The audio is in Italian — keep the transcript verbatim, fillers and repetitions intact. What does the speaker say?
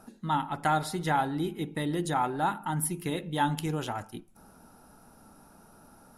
ma ha tarsi gialli e pelle gialla anziché bianchi rosati.